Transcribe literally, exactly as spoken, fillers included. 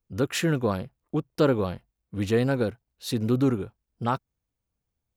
दक्षिण गोंय, उत्तर गोंय, विजयनगर, सिंधुदुर्ग, नाग